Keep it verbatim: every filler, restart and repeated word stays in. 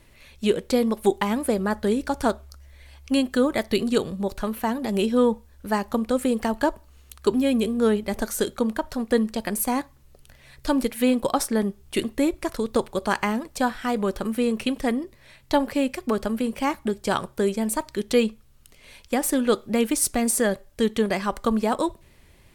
dựa trên một vụ án về ma túy có thật. Nghiên cứu đã tuyển dụng một thẩm phán đã nghỉ hưu và công tố viên cao cấp, cũng như những người đã thật sự cung cấp thông tin cho cảnh sát. Thông dịch viên của Osland chuyển tiếp các thủ tục của tòa án cho hai bồi thẩm viên khiếm thính, trong khi các bồi thẩm viên khác được chọn từ danh sách cử tri. Giáo sư luật David Spencer từ trường Đại học Công giáo Úc